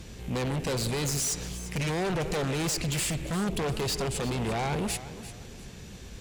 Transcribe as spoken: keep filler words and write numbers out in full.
né, muitas vezes criando até leis que dificultam a questão familiar, enfim.